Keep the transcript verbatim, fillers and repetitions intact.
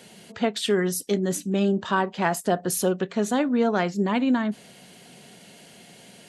pictures in this main podcast episode because I realized ninety-nine